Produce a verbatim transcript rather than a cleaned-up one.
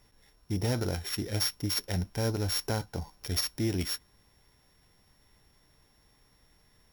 Videble ŝi estis en febla stato kaj spiris.